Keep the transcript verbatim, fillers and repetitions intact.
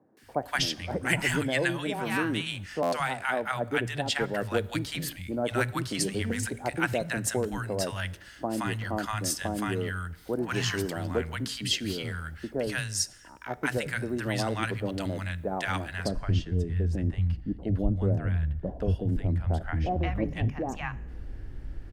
questioning right, right now, you know, you know even yeah. for me. So I, I, I, I did a chapter of like what keeps me, you know, like what keeps me here. Because I think that's important to like find your constant, find your, what is your through line, what keeps you here, because I think the reason a lot of people don't want to doubt and ask questions is they think you pull one thread, the whole thing comes crashing. Everything comes, yeah.